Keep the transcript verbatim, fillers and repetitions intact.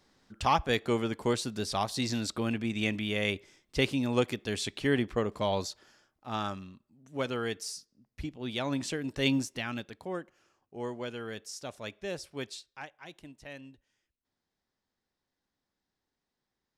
topic over the course of this offseason is going to be the N B A taking a look at their security protocols, um, whether it's people yelling certain things down at the court or whether it's stuff like this, which I, I contend